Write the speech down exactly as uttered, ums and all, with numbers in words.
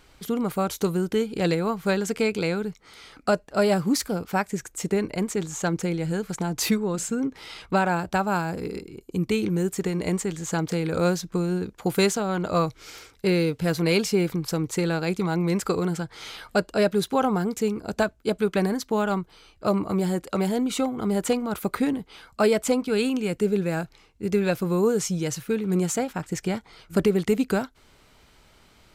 beslutte mig for at stå ved det, jeg laver, for ellers så kan jeg ikke lave det. Og, og jeg husker faktisk til den ansættelsessamtale, jeg havde for snart tyve år siden, var der, der var en del med til den ansættelsessamtale, også både professoren og øh, personalchefen, som tæller rigtig mange mennesker under sig. Og, og jeg blev spurgt om mange ting, og der, jeg blev blandt andet spurgt om, om, om, jeg havde, om jeg havde en mission, om jeg havde tænkt mig at forkynde. Og jeg tænkte jo egentlig, at det ville være, det ville være for våget at sige ja selvfølgelig, men jeg sagde faktisk ja, for det er vel det, vi gør.